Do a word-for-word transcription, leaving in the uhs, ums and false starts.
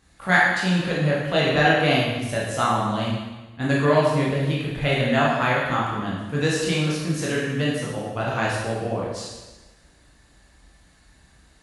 Crack team couldn't have played a better game, he said solemnly, and the girls knew that he could pay them no higher compliment, for this team was considered invincible by the high school boys.